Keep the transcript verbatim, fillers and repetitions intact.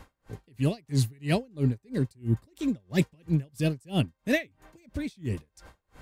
If you like this video and learn a thing or two, clicking the like button helps out a ton. And hey, we appreciate it.